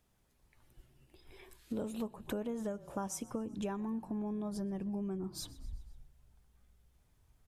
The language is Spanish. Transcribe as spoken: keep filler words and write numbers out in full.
Los locutores del clásico llaman como unos energúmenos.